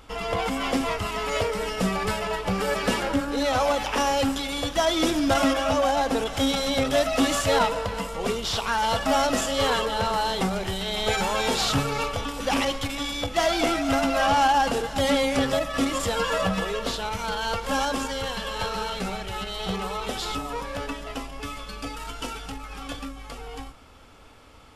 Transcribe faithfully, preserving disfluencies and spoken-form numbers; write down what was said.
يا ود حكي دايما واد رقيق ابتسام ويشعل مزيانة ويورين ويشعل ضحكي دايما واد رقيق ابتسام ويشعل مزيانة ويورين ويشعل